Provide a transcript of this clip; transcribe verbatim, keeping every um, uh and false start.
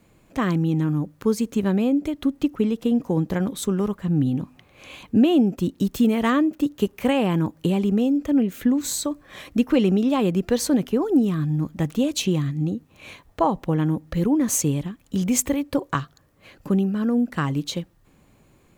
camminano positivamente tutti quelli che incontrano sul loro cammino. Menti itineranti che creano e alimentano il flusso di quelle migliaia di persone che ogni anno, da dieci anni, popolano per una sera il distretto A, con in mano un calice.